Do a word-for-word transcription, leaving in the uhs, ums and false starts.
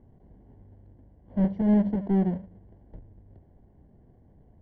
Хочу на четыре.